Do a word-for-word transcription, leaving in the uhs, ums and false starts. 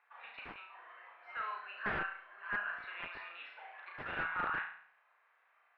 fifty C. So we have we have a storage unit. It's solar powered.